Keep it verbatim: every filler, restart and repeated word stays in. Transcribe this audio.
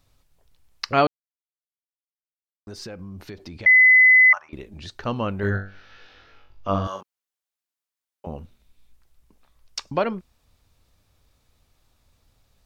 I was the seven fifty cal eat it and just come under. Um, but I'm